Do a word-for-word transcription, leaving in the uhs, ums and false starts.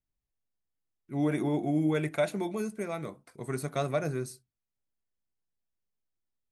O, o, o L K chamou algumas vezes pra ir lá, meu. Ofereceu a casa várias vezes.